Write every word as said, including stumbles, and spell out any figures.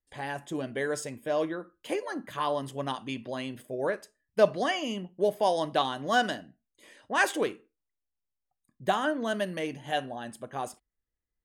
path to embarrassing failure, Caitlin Collins will not be blamed for it. The blame will fall on Don Lemon. Last week, Don Lemon made headlines because